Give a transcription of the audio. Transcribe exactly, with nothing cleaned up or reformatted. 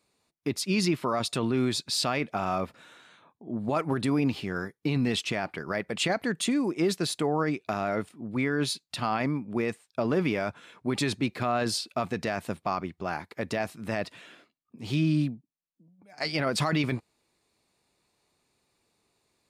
it's easy for us to lose sight of what we're doing here in this chapter, right? But chapter two is the story of Weir's time with Olivia, which is because of the death of Bobby Black, a death that he, you know, it's hard to even